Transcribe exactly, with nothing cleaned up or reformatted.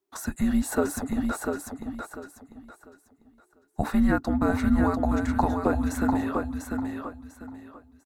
Hérissos, Hérissos, Hérissos. Ophélia tomba à genoux à cause du corps de sa mère.